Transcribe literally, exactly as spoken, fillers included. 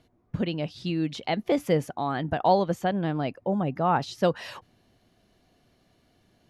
putting a huge emphasis on, but all of a sudden I'm like, oh my gosh. So